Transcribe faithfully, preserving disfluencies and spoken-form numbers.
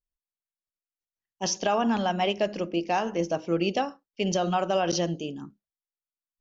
Es troben en l'Amèrica tropical des de Florida fins al nord de l'Argentina.